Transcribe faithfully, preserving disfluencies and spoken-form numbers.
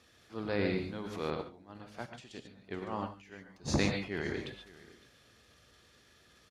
Chevrolet Nova were manufactured in Iran during the same period.